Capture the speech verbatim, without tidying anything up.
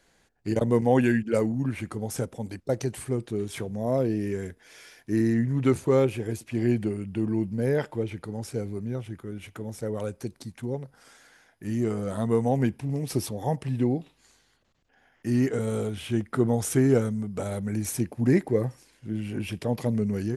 Et à un moment, il y a eu de la houle, j'ai commencé à prendre des paquets de flotte euh, sur moi et, euh, et une ou deux fois, j'ai respiré de, de l'eau de mer, quoi. J'ai commencé à vomir, j'ai co- j'ai commencé à avoir la tête qui tourne et euh, à un moment, mes poumons se sont remplis d'eau et euh, j'ai commencé à me, bah, à me laisser couler, quoi. J- J'étais en train de me noyer.